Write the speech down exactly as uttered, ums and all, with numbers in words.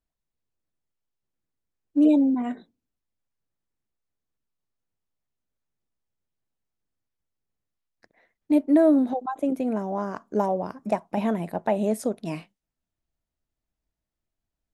เนียนนะนิดนึงเพราะว่าจริงๆแล้วอะเราอะอยากไปทางไหนก็ไปให้สุดไง